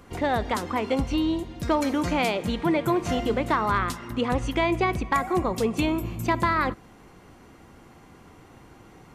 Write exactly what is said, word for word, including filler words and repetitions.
可赶快登机！各位旅客，日本的工程就要到啊！直航时间才一百零五分钟，请把。